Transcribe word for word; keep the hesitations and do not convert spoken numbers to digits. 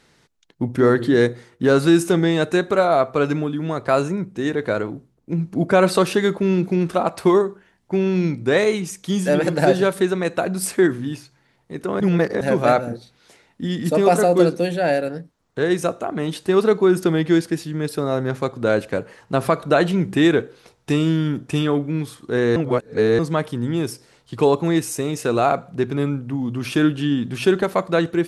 O pior que é. E às vezes também, até pra, pra demolir uma casa inteira, cara, o, um- o cara só chega com, com um trator, com dez quinze É minutos ele já verdade. fez a metade do serviço. Então é, um- é É muito rápido. verdade. E, e Só tem outra passar o coisa. trator já era, né? É, exatamente. Tem outra coisa também que eu esqueci de mencionar na minha faculdade, cara. Na faculdade inteira tem, tem alguns é, é, umas maquininhas que colocam essência lá, dependendo do, do cheiro de, do cheiro que a faculdade